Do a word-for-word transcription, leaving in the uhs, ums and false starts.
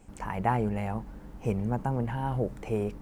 ถ่ายได้อยู่แล้วเห็นมาตั้งเป็นห้าหกเทค